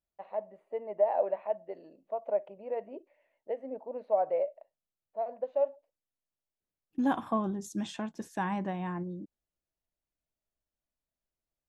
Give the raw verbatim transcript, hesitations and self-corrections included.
لحد السن ده او لحد الفترة الكبيرة دي لازم يكونوا سعداء. فهل ده شرط؟ لا خالص، مش شرط السعادة يعني.